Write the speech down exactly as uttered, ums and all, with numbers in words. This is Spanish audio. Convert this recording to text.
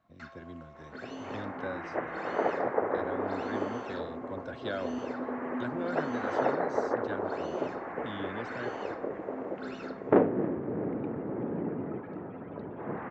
en términos de ventas, era un ritmo que contagiaba. Las nuevas generaciones ya no tanto. Y en esta época